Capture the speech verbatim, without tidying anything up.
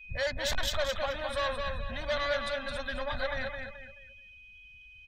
এই বিশেষ করে পানীয় জল নিবারণের জন্য যদি নোয়াখালীর